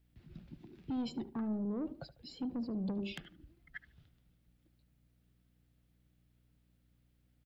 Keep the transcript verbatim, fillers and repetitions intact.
Песня Анны Лорак «Спасибо за дождь».